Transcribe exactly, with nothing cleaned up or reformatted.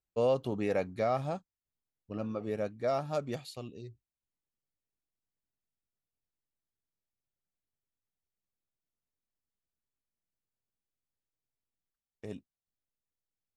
وبيرجعها، ولما بيرجعها بيحصل ايه؟ ال-